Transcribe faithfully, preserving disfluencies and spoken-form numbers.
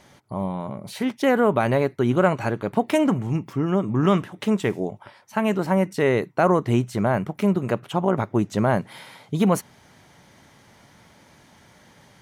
어, 실제로 만약에 또 이거랑 다를 거예요. 폭행도 물론, 물론 폭행죄고 상해도 상해죄 따로 돼 있지만 폭행도 그러니까 처벌을 받고 있지만 이게 뭐